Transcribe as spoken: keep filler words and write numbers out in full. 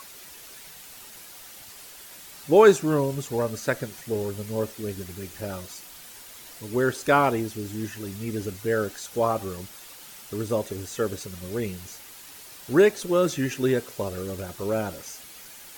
Loy's rooms were on the second floor in the north wing of the big house, but where Scotty's was usually neat as a barracks squad room, the result of his service in the Marines, Rick's was usually a clutter of apparatus.